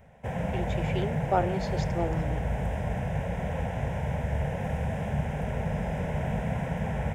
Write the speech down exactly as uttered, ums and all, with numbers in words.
включи фильм парни со стволами